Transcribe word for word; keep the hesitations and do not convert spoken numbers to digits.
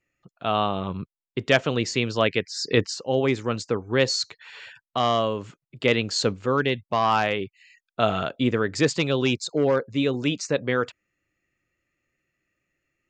Um, it definitely seems like it's it's always runs the risk of getting subverted by uh, either existing elites or the elites that Meritocracy